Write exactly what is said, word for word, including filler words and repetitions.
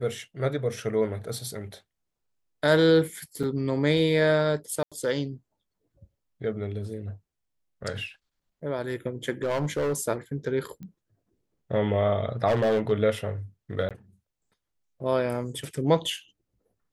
برش... نادي برشلونة تأسس امتى؟ ألف تمنمية تسعة وتسعين. يا ابن الذين. ماشي. عيب عليك، ما بتشجعهمش أوي بس عارفين تاريخهم. هما اتعامل معاهم جلاش عم بقى. اه يا عم، شفت الماتش؟